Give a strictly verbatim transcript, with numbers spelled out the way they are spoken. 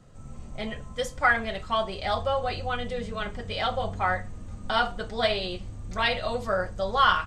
And this part I'm going to call the elbow. What you want to do is you want to put the elbow part of the blade right over the lock.